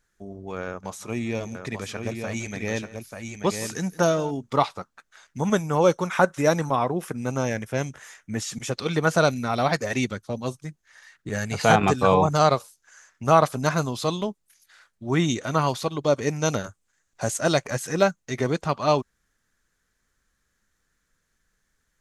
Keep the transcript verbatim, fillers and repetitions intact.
ومصريه، ممكن يبقى شغال في اي مجال. بص انت وبراحتك، المهم ان هو يكون حد يعني معروف، ان انا يعني فاهم. مش مش هتقول لي مثلا على واحد قريبك، فاهم قصدي؟ يعني حد افهمك اللي هو اه. نعرف نعرف ان احنا نوصل له. وانا هوصل له بقى بان انا هسألك اسئله اجابتها باه